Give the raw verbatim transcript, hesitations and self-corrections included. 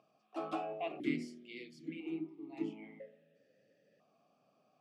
This gives me pleasure.